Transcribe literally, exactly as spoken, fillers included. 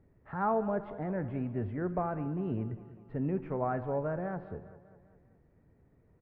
How much energy does your body need to neutralize all that acid?